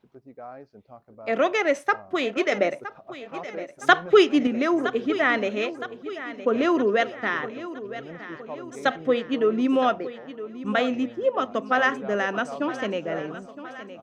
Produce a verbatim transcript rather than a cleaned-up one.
e rogere sappo e ɗiɗi ɓere sappo e ɗiɗi lewru e hitande he ko lewru wertare sappo e ɗiɗo limoɓe mbaylitima to Place de la Nation sénégalaise